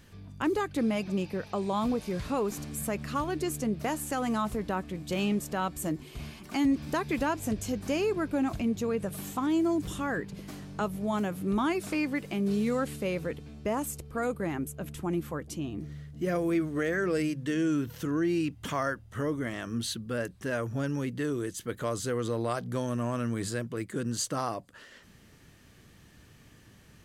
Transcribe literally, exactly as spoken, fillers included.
I'm Doctor Meg Meeker, along with your host, psychologist and best-selling author Doctor James Dobson. And Doctor Dobson, today we're going to enjoy the final part of one of my favorite and your favorite best programs of twenty fourteen. Yeah, we rarely do three-part programs, but uh, when we do, it's because there was a lot going on and we simply couldn't stop.